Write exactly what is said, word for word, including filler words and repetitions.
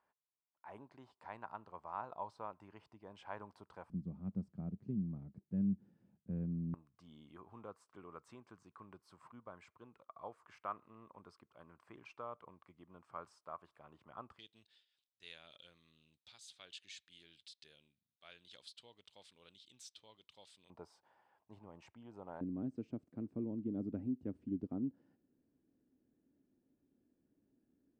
Eigentlich keine andere Wahl, außer die richtige Entscheidung zu treffen. So hart das gerade klingen mag, denn ähm die Hundertstel oder Zehntelsekunde zu früh beim Sprint aufgestanden und es gibt einen Fehlstart und gegebenenfalls darf ich gar nicht mehr antreten. Der ähm, Pass falsch gespielt, der Ball nicht aufs Tor getroffen oder nicht ins Tor getroffen. Und das nicht nur ein Spiel, sondern eine Meisterschaft kann verloren gehen. Also da hängt ja viel dran.